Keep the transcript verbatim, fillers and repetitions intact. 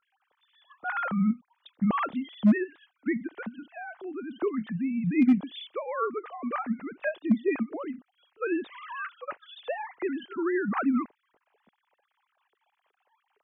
Um, Monty Smith makes a defensive tackle that is going to be maybe the star of the combine from a testing standpoint, but is half a sack in his career, not even a